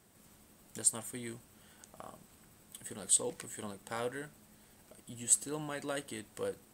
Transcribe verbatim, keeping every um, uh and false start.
that's not for you. Um, if you don't like soap, if you don't like powder, you still might like it, but